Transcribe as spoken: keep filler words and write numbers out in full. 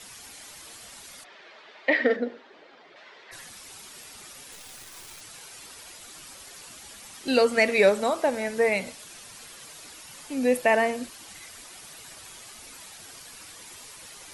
Los nervios, ¿no? También de, de estar ahí.